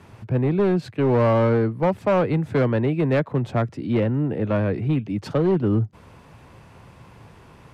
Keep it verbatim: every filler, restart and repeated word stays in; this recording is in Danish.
Pernille skriver, hvorfor indfører man ikke nærkontakt i anden eller helt i tredje led?